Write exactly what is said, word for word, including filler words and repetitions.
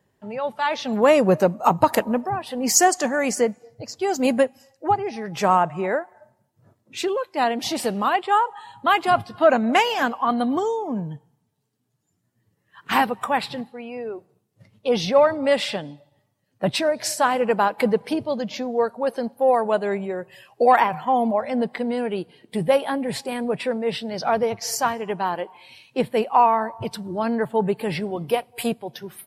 in the old-fashioned way with a, a bucket and a brush. And he says to her, he said, excuse me, but what is your job here? She looked at him. She said, my job? My job's to put a man on the moon. I have a question for you. Is your mission that you're excited about, could the people that you work with and for, whether you're or at home or in the community, do they understand what your mission is? Are they excited about it? If they are, it's wonderful because you will get people to